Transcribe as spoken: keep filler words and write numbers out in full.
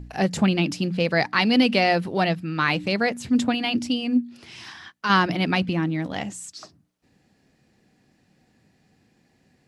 a twenty nineteen favorite. I'm going to give one of my favorites from twenty nineteen, um, and it might be on your list.